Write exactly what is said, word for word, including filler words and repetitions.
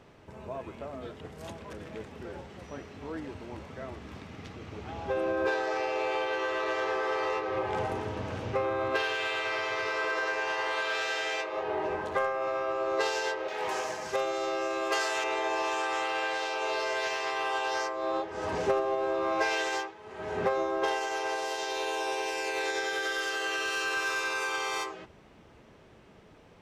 Bobber tires. I think three is the one for Gallagher.